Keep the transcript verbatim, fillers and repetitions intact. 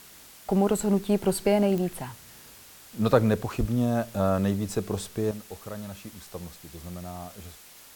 Komu rozhodnutí prospěje nejvíce? No tak nepochybně nejvíce prospěje ochraně naší ústavnosti. To znamená, že